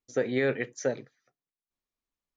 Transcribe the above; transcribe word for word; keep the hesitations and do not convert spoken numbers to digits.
The year itself.